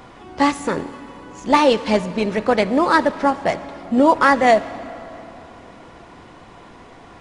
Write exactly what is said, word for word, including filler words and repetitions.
person's life has been recorded. No other prophet, no other